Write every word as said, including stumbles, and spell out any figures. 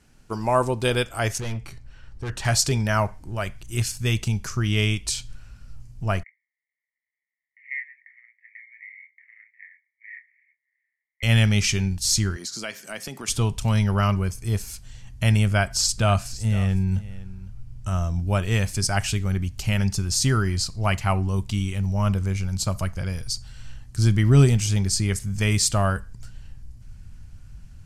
or Marvel did it. I think they're testing now, like, if they can create, like, animation series, because I th- I think we're still toying around with if any of that stuff, stuff in, in um, What If is actually going to be canon to the series, like how Loki and WandaVision and stuff like that is. Because it'd be really interesting to see if they start